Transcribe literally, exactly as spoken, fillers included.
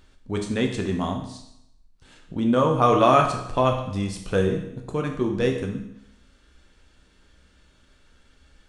which nature demands. We know how large a part these play, according to Bacon.